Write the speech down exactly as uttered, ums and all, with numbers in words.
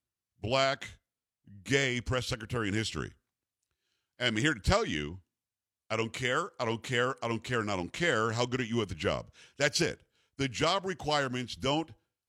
black, gay press secretary in history. And I'm here to tell you, I don't care, I don't care, I don't care, and I don't care how good are you at the job. That's it. The job requirements don't